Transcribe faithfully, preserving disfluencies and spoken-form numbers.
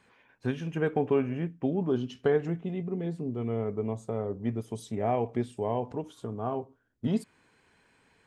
Se a gente não tiver controle de tudo, a gente perde o equilíbrio mesmo da, na- da nossa vida social, pessoal, profissional.